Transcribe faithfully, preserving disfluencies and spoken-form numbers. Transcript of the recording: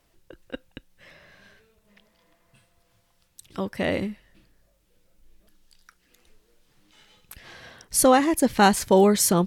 Okay. So I had to fast forward some